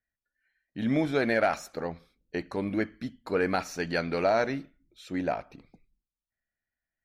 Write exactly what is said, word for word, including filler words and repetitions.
Il muso è nerastro e con due piccole masse ghiandolari sui lati.